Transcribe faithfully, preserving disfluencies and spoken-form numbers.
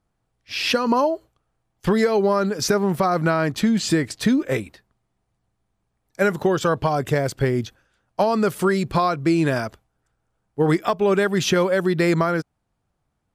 Shamo, three oh one, seven five nine, two six two eight. And, of course, our podcast page on the free Podbean app, where we upload every show every day minus